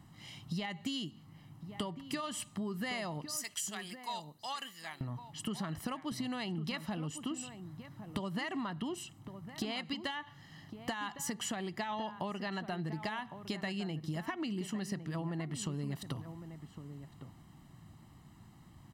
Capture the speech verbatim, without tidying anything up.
Γιατί το πιο σπουδαίο σεξουαλικό όργανο στους ανθρώπους είναι ο εγκέφαλος τους, το δέρμα τους και έπειτα τα σεξουαλικά όργανα τα ανδρικά και τα γυναικεία. Θα μιλήσουμε σε επόμενα επεισόδια γι' αυτό.